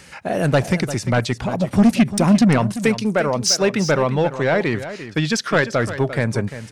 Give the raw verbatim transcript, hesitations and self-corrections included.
And they think and it's they this think magic, it's magic. What have you done to me? I'm thinking better, I'm sleeping better, I'm more creative. So you just create those bookends and